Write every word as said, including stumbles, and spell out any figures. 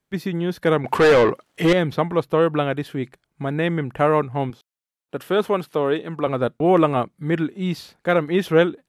B C News Karam Creole, A M sample story blanga this week. My name is Tyrone Holmes. That first one story in blanga that war langa Middle East, Karam Israel,